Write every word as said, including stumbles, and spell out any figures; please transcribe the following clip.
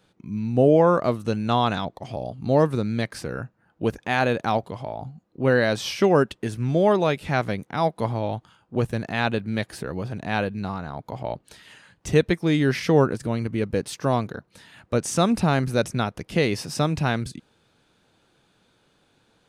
more of the non-alcohol, more of the mixer with added alcohol, whereas short is more like having alcohol with an added mixer, with an added non-alcohol. Typically, your short is going to be a bit stronger, but sometimes that's not the case. Sometimes